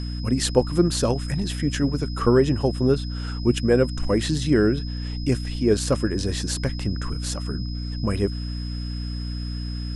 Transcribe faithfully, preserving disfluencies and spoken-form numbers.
But he spoke of himself and his future with a courage and hopefulness which men of twice his years, if he has suffered as I suspect him to have suffered, might have